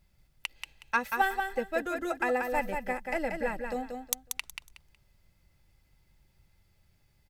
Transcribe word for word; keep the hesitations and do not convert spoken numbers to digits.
Afã teƒe ɖoɖo alafa ɖeka ele blatɔ.